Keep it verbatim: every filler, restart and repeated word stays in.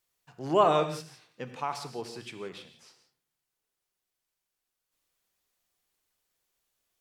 loves impossible situations.